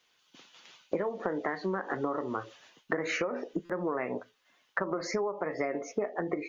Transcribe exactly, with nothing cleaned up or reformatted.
Era un fantasma enorme, greixós i tremolenc, que amb la seua presència entristeixia.